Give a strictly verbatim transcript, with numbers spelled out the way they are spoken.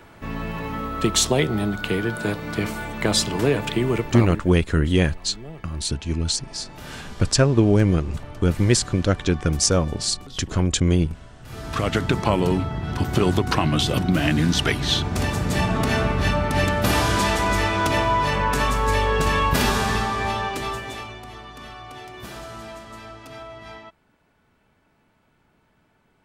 Dick Slayton indicated that if Gus had lived, he would have... Do not wake her yet, answered Ulysses, but tell the women who have misconducted themselves to come to me. Project Apollo fulfilled the promise of man in space.